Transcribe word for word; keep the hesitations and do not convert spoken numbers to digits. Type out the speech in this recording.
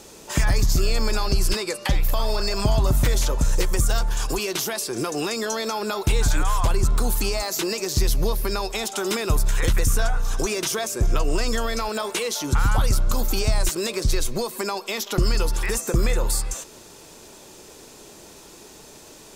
HGMing on these niggas, ayy, phone them all official. If it's up, we address it, no lingering on no issue. While these goofy ass niggas just woofing on instrumentals. If it's up, we address it, no lingering on no issues. While these goofy ass niggas just woofing on instrumentals. This the middles.